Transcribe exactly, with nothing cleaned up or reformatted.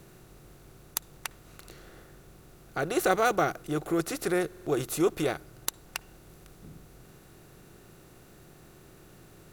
Addis Ababa yɛ kuro titire wɔ Ethiopia.